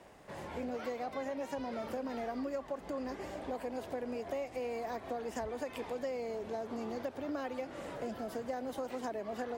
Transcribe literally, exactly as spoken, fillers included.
Y nos llega pues en este momento de manera muy oportuna, lo que nos permite eh, actualizar los equipos de las niñas de primaria. Entonces ya nosotros haremos el,